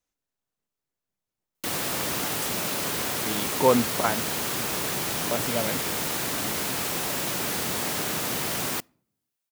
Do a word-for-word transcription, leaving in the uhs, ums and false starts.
Y con pan, básicamente.